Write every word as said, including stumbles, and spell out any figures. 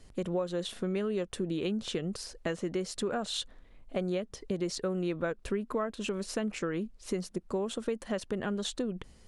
It was as familiar to the ancients as it is to us, and yet it is only about three quarters of a century since the cause of it has been understood.